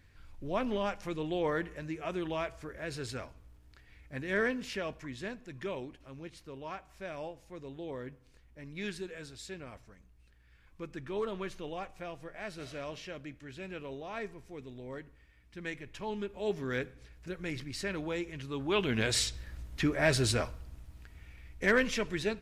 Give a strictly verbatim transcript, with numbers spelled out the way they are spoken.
one lot for the Lord, and the other lot for Azazel. And Aaron shall present the goat on which the lot fell for the Lord, and use it as a sin offering. But the goat on which the lot fell for Azazel shall be presented alive before the Lord, to make atonement over it, that it may be sent away into the wilderness to Azazel. Aaron shall present